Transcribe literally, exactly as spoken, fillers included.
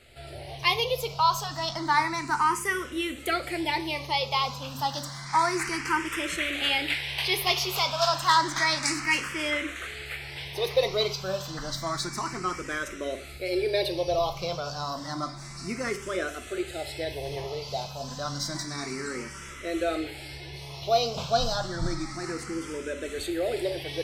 I think it's also a great environment, but also you don't come down here and play bad teams. Like, it's always good competition, and just like she said, the little town's great, there's great food. So it's been a great experience for you thus far. So talking about the basketball, and you mentioned a little bit off camera, um, Emma, you guys play a, a pretty tough schedule in your league back home, down in the Cincinnati area. And um, playing, playing out of your league, you play those schools a little bit bigger, so you're always looking for good